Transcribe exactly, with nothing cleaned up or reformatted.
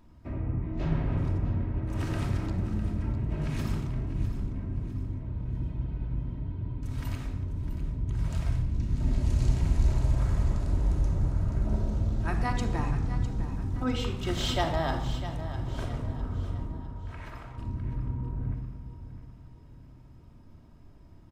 I've got your back. I've got your back. I wish you'd just shut up. Shut up.